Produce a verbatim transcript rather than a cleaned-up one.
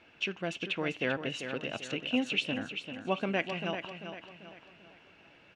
Respiratory therapist for the Upstate Cancer Center. Welcome back to Help.